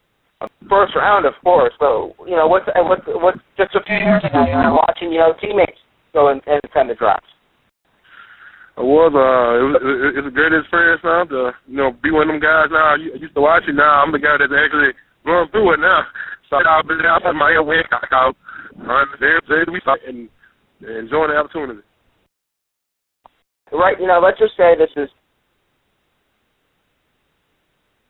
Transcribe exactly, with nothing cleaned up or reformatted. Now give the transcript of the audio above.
first round, of course. So, you know, what's what's what's just a few years ago, you were watching, you know, teammates go and attend the draft. It was, uh, it was, it's a great experience now to, you know, be one of them guys now. I used to watch it now. I'm the guy that's actually going through it now. So I've been out in my way. I understand. We start and enjoying the opportunity. Right, you know, let's just say this is